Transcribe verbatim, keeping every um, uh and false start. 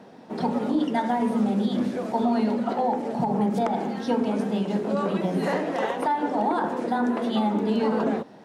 特に長い爪に思いを込めて表現している踊りです。最後はランティエンっていう